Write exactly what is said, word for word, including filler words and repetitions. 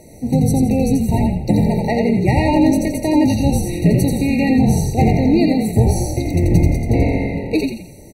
Wird zum bösen Feind, nach all den Jahren ist jetzt damit Schluss, denn zu viel Genuss brachte mir den Frust.